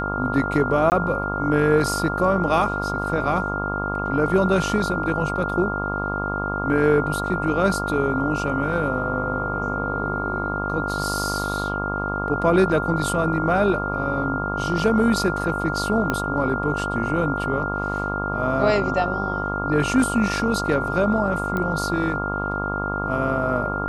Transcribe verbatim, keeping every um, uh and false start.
ou des kebabs, mais c'est quand même rare, c'est très rare. La viande hachée, ça me dérange pas trop, mais pour ce qui est du reste, euh, non, jamais. Euh, quand il... Pour parler de la condition animale, euh, j'ai jamais eu cette réflexion, parce que moi, à l'époque, j'étais jeune, tu vois. Euh, ouais, évidemment. Il y a juste une chose qui a vraiment influencé euh,